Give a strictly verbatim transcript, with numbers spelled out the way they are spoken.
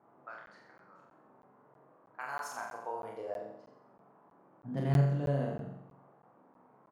ஆனால் நாங்கள் போக வேண்டியதாக இருந்துச்சு. அந்த நேரத்தில்